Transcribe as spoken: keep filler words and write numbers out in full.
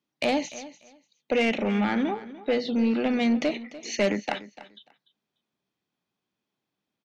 Es prerromano, presumiblemente celta.